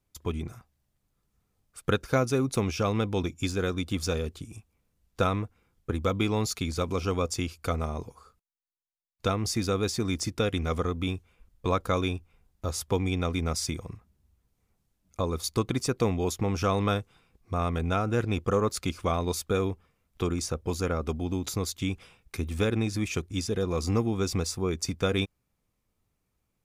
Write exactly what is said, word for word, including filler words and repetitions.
Hospodina. V predchádzajúcom žalme boli Izraeliti v zajatí. Tam, pri babylonských zavlažovacích kanáloch. Tam si zavesili citári na vrby, plakali a spomínali na Sion. Ale v stotridsiatom ôsmom žalme máme nádherný prorocký chválospev, ktorý sa pozerá do budúcnosti, keď verný zvyšok Izraela znovu vezme svoje citary